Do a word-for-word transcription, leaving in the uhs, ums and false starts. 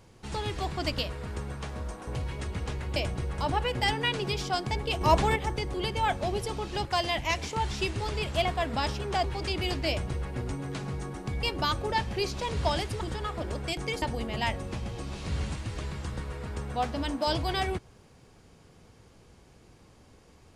দলের পক্ষ থেকে অভাবের তাড়নায় নিজের সন্তানকে অপরের হাতে তুলে দেওয়ার অভিযোগ উঠল কালনার একশো আট শিব মন্দির এলাকার বাসিন্দা পতির বিরুদ্ধে। বাঁকুড়া খ্রিস্টান কলেজ সূচনা হলো তেত্রিশ বইমেলার। বর্তমান বলগোনা